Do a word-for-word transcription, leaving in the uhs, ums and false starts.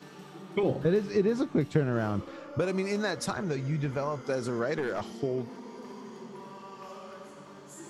Cool. It is. It is a quick turnaround. But I mean, in that time though, you developed as a writer a whole